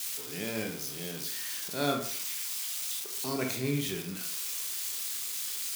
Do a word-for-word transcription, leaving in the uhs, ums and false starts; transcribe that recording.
Yes, yes. Um, on occasion,